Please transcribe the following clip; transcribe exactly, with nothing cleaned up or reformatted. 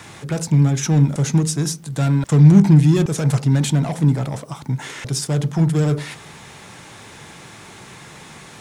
der Platz nun mal schon verschmutzt ist, dann vermuten wir, dass einfach die Menschen dann auch weniger darauf achten. Das zweite Punkt wäre,